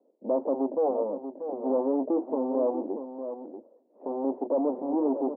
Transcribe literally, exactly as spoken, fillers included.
Bah ça dépend, euh, la vérité, si on met, si on met, c'est pas moi qui dis,